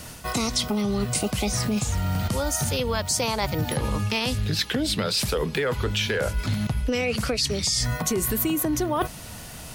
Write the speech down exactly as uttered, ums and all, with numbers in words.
That's what I want for Christmas. We'll see what Santa can do, okay? It's Christmas, so be of good cheer. Merry Christmas. 'Tis the season to watch